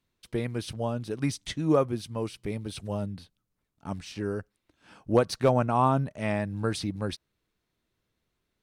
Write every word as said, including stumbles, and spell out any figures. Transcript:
famous ones, at least two of his most famous ones, I'm sure. What's Going On and Mercy, Mercy.